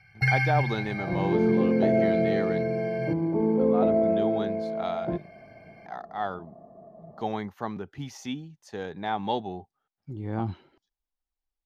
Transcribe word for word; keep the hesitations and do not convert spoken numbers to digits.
I dabble in M M Os a little bit here and there, and a lot of the new ones uh, are, are going from the P C to now mobile. Yeah.